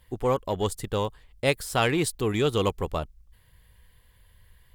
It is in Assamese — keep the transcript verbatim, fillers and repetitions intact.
ওপৰত অৱস্থিত এক চাৰি-স্তৰীয় জলপ্ৰপাত।